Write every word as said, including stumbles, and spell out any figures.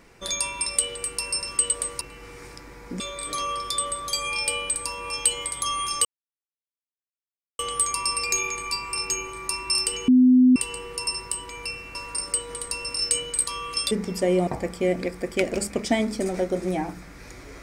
Wybudzają takie, jak takie rozpoczęcie nowego dnia.